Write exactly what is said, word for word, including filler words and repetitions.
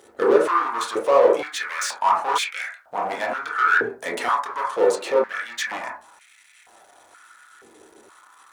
A referee was to follow each of us on horseback when we entered the herd and count the buffaloes killed by each man.